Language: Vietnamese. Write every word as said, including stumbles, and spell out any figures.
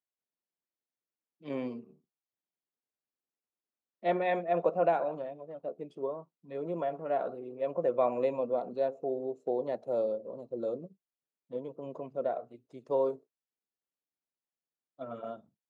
Ừm. Em em em có theo đạo không nhỉ? Em có theo đạo Thiên Chúa không? Nếu như mà em theo đạo thì em có thể vòng lên một đoạn ra khu phố nhà thờ, có nhà thờ lớn ấy. Nếu như không không theo đạo thì thì thôi. Ờ.